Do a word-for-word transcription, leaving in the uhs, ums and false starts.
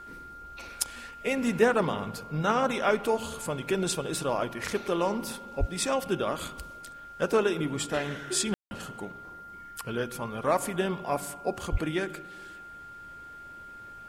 In die derde maand, na die uittocht van die kinders van Israël uit Egypteland, op diezelfde dag, het hulle in die woestijn Sinai gekom. Hulle het van Rafidim af opgepreek